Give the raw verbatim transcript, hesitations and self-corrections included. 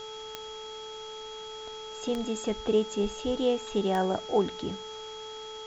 семьдесят третья серия сериала ольги